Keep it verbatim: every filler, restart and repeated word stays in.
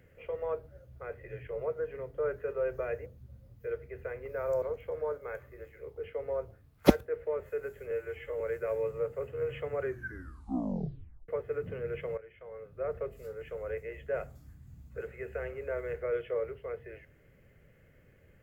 شمال مسیر شمال به جنوب تا اطلاع بعدی. ترافیک سنگین در آران شمال مسیر جنوب به شمال. خط فاصله تونل شماره دوازده تا تونل شماره فاصله تونل شماره شانزده تا تونل شماره هجده. ترافیک سنگین در محور چالوس مسیر